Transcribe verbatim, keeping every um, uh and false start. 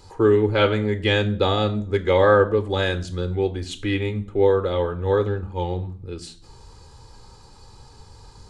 Crew, having again donned the garb of landsmen, will be speeding toward our northern home this